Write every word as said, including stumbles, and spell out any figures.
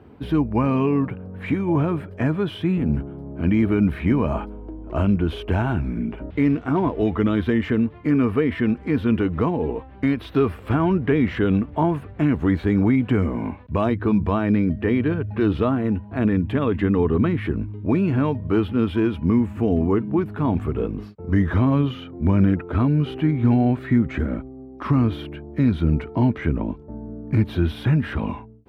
It's a world few have ever seen, and even fewer understand. In our organization, innovation isn't a goal, it's the foundation of everything we do. By combining data, design, and intelligent automation, we help businesses move forward with confidence. Because when it comes to your future, trust isn't optional, it's essential.